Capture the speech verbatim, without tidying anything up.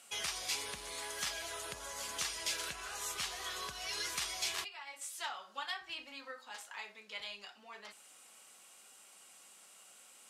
Hey guys, so one of the video requests I've been getting more than